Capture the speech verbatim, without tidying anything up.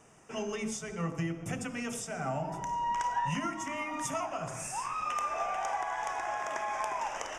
Lead singer of the epitome of sound, Eugene Thomas.